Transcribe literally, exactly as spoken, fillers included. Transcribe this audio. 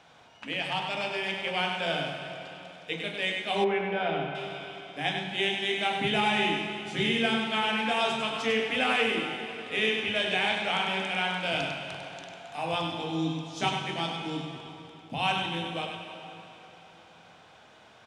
මේ හතර දෙනෙක් එවන්න එකට එක්කව වෙන්න දැන් තියෙන්නේ එක පිළයි ශ්‍රී ලංකා නිදහස් පක්ෂයේ පිළයි ඒ පිළ ජයග්‍රහණය කරන්න අවංක වූ ශක්තිමත් වූ පාර්ලිමේන්තුවක්